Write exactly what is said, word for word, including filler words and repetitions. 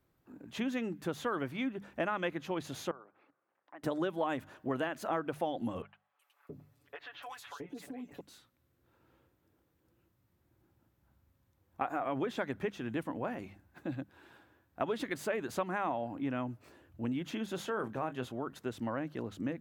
Choosing to serve. If you and I make a choice to serve, to live life where that's our default mode, it's a choice for inconvenience. I, I wish I could pitch it a different way. I wish I could say that somehow, you know, when you choose to serve, God just works this miraculous